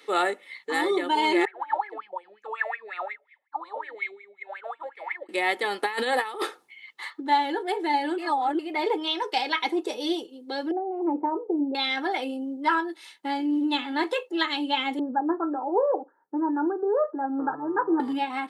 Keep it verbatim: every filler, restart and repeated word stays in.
Rồi, là cho con gà gà cho người ta nữa đâu. Về lúc đấy về luôn rồi, cái đấy là nghe nó kể lại thôi chị, bởi vì nó hàng xóm tiền gà với lại do nhà nó trích lại gà thì vẫn nó còn đủ, nên là nó mới biết là bọn em bắt nhầm gà.